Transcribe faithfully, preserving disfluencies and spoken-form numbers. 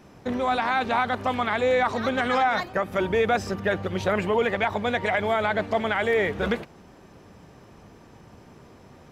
ولا حاجه، حاجه اطمن عليه، ياخد مني عنوان. كفل بيه بس، مش انا مش بقول لك بياخد منك العنوان، حاجه اطمن عليه.